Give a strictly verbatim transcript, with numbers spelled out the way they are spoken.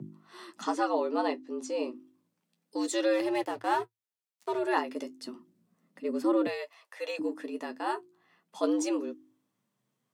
가사가 얼마나 예쁜지 우주를 헤매다가 서로를 알게 됐죠. 그리고 서로를 그리고 그리다가 번진 물